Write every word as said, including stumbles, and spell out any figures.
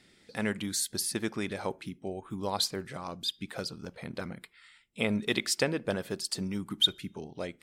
introduced specifically to help people who lost their jobs because of the pandemic. And it extended benefits to new groups of people like